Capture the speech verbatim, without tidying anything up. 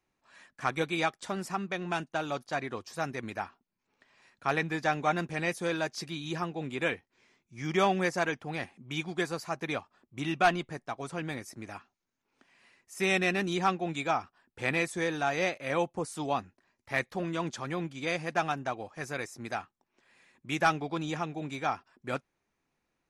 가격이 약 천삼백만 달러짜리로 추산됩니다. 갈랜드 장관은 베네수엘라 측이 이 항공기를 유령 회사를 통해 미국에서 사들여 밀반입했다고 설명했습니다. 씨엔엔은 이 항공기가 베네수엘라의 에어포스 원 대통령 전용기에 해당한다고 해설했습니다. 미 당국은 이 항공기가 몇